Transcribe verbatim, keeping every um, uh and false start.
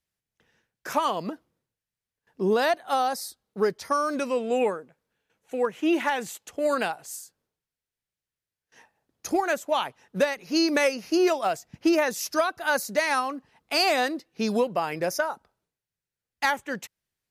Come, let us return to the Lord, for he has torn us. Torn us why? That he may heal us. He has struck us down, and he will bind us up. After